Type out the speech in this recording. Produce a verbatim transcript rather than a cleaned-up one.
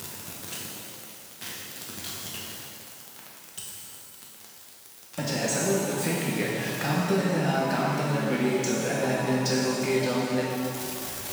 अच्छा ऐसा बोलते फिर ठीक है। काम तो है, हाँ काम तो मेरा बढ़िया ही चल रहा है, बैक बेंचर होके जॉब में